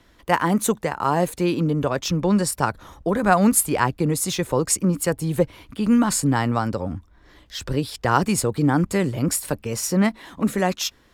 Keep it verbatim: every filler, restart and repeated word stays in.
Der Einzug der AfD in den Deutschen Bundestag oder bei uns die Eidgenössische Volksinitiative gegen Masseneinwanderung. Spricht da die sogenannte längst vergessene und vielleicht